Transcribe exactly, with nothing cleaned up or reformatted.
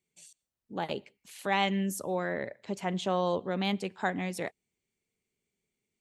like friends or potential romantic partners or